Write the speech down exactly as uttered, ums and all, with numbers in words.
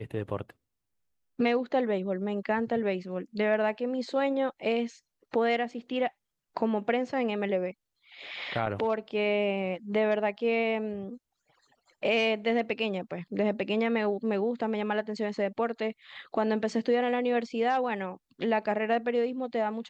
este deporte? Me gusta el béisbol, me encanta el béisbol. De verdad que mi sueño es poder asistir a- como prensa en M L B, Claro, porque de verdad que mm, eh, desde pequeña, pues, desde pequeña me, gu- me gusta, me llama la atención ese deporte. Cuando empecé a estudiar en la universidad, bueno, la carrera de periodismo te da muchas